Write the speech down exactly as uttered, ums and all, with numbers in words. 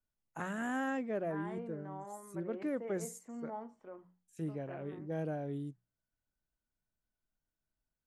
Ah, Ay, Garavito. no, Sí, hombre, porque ese es pues un monstruo, sí, Garabi- totalmente. Garavito.